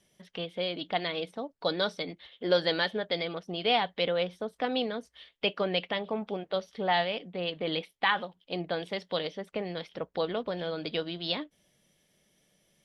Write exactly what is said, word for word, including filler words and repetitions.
que se dedican a eso conocen. Los demás no tenemos ni idea, pero esos caminos te conectan con puntos clave de, del estado. Entonces, por eso es que en nuestro pueblo, bueno, donde yo vivía,